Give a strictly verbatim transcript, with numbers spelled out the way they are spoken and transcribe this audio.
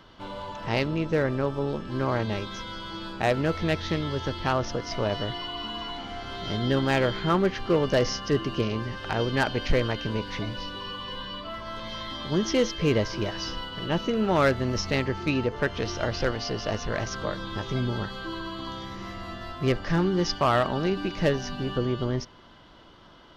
I am neither a noble nor a knight. I have no connection with the palace whatsoever. And no matter how much gold I stood to gain, I would not betray my convictions. Valencia has paid us, yes, but nothing more than the standard fee to purchase our services as her escort. Nothing more. We have come this far only because we believe Valencia